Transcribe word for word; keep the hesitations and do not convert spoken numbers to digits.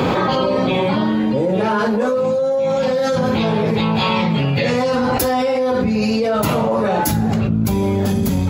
And I know that everything will be alright.